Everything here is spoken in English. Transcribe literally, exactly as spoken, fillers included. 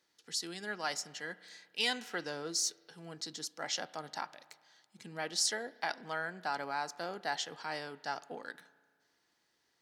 pursuing their licensure, and for those who want to just brush up on a topic. You can register at learn dot o a s b o dash ohio dot org.